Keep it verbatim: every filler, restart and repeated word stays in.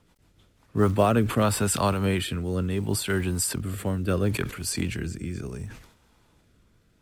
Robotic process automation will enable surgeons to perform delicate procedures easily.